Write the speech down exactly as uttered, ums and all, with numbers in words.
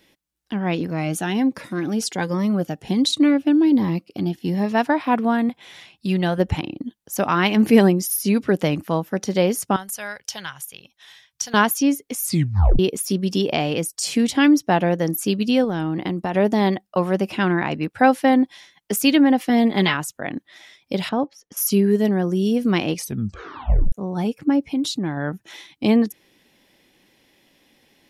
All right, you guys, I am currently struggling with a pinched nerve in my neck, and if you have ever had one, you know the pain. So I am feeling super thankful for today's sponsor, Tanasi. Tanasi's C B D A is two times better than C B D alone and better than over-the-counter ibuprofen, acetaminophen, and aspirin. It helps soothe and relieve my aches like my pinched nerve, and